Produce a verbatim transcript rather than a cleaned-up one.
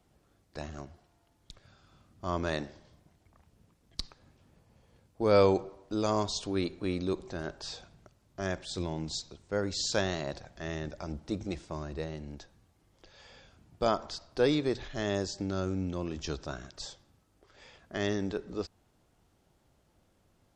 down. Amen. Well, last week we looked at Absalom's very sad and undignified end. But David has no knowledge of that. And the